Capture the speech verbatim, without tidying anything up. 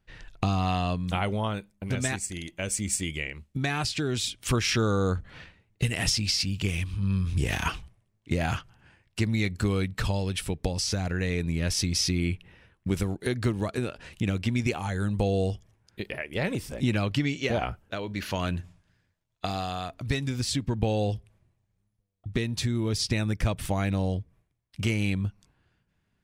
Um, I want an S E C ma- S E C game. Masters for sure. An S E C game. Mm, yeah. Yeah. Give me a good college football Saturday in the S E C with a, a good, you know, give me the Iron Bowl. Yeah, anything. You know, give me, yeah, yeah. That would be fun. Uh, been to the Super Bowl. Been to a Stanley Cup final game.